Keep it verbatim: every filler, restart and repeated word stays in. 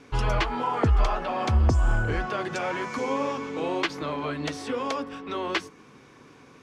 Мой подол, и так далеко, об снова несет, но